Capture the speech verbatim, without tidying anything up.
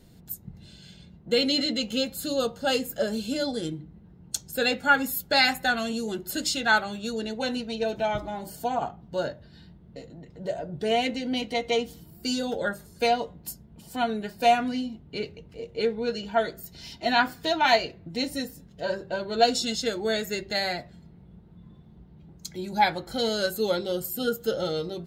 They needed to get to a place of healing. So they probably spazzed out on you and took shit out on you, and it wasn't even your doggone fault. But the abandonment that they feel or felt from the family, it, it, it really hurts. And I feel like this is a, a relationship where is it that you have a cousin or a little sister or a little